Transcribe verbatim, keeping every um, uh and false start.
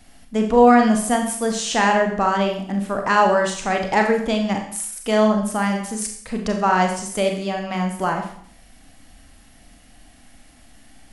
They bore in the senseless, shattered body, and for hours tried everything that skill and scientists could devise to save the young man's life.